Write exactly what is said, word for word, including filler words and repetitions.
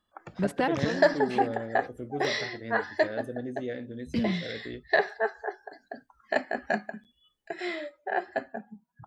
بس حتى في تعرف الهند و وفي الجزر بتاعة الهند كذا ماليزيا، إندونيسيا، مش عارف إيه.